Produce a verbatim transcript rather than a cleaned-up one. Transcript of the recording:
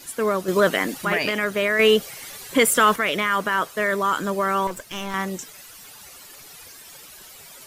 it's the world we live in. White right. men are very pissed off right now about their lot in the world, and